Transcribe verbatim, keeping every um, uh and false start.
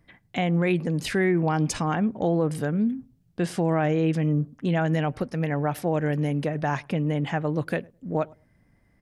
and read them through one time, all of them, before I even, you know, and then I'll put them in a rough order and then go back and then have a look at what